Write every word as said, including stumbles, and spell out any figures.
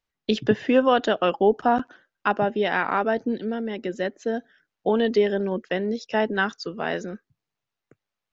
Ich befürworte Europa, aber wir erarbeiten immer mehr Gesetze, ohne deren Notwendigkeit nachzuweisen.